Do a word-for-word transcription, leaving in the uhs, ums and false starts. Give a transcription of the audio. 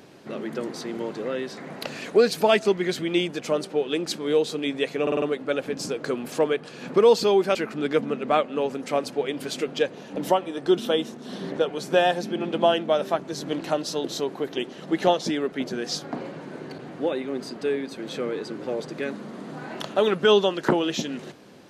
that we don't see more delays? Well, it's vital because we need the transport links, but we also need the economic benefits that come from it. But also we've had to from the government about northern transport infrastructure, and frankly the good faith that was there has been undermined by the fact this has been cancelled so quickly. We can't see a repeat of this. What are you going to do to ensure it isn't paused again? I'm going to build on the coalition